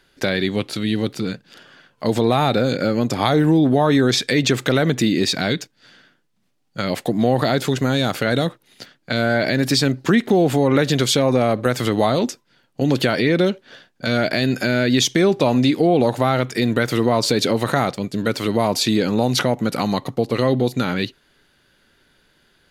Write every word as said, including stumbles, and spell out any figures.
Je wordt, je wordt uh, overladen, uh, want Hyrule Warriors Age of Calamity is uit. Uh, of komt morgen uit volgens mij, ja, vrijdag. Uh, en het is een prequel voor Legend of Zelda Breath of the Wild. honderd jaar eerder. Uh, en uh, je speelt dan die oorlog waar het in Breath of the Wild steeds over gaat. Want in Breath of the Wild zie je een landschap met allemaal kapotte robots. Nou, weet je.